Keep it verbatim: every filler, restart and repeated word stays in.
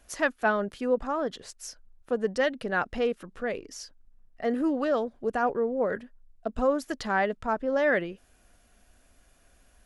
have found few apologists, for the dead cannot pay for praise, and who will, without reward, oppose the tide of popularity?